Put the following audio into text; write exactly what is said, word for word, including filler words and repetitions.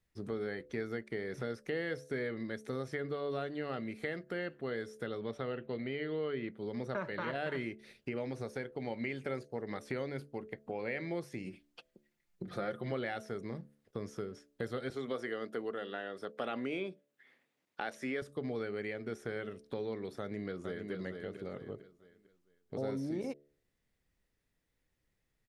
Pues de aquí es de que, ¿sabes qué? Este, me estás haciendo daño a mi gente, pues te las vas a ver conmigo y pues vamos a pelear y, y vamos a hacer como mil transformaciones porque podemos y pues a ver cómo le haces, ¿no? Entonces, eso, eso es básicamente Gurren Lagann. O sea, para mí, así es como deberían de ser todos los animes de, de mechas, la verdad. O sea, sí. Oye,